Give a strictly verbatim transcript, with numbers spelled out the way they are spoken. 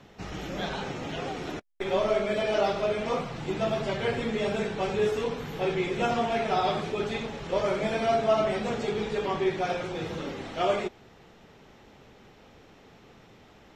గౌరవ ఎమ్మెల్యే గారి ఆధ్వర్యంలో ఇంత మంది చక్కటి టీం మీ అందరికి పనిచేస్తూ మరి మీ ఇళ్లలో ఇక్కడ ఆఫీస్కి వచ్చి గౌరవ ఎమ్మెల్యే గారి ద్వారా మీ అందరూ చెప్పించే పంపిణీ కార్యక్రమం చేస్తున్నారు కాబట్టి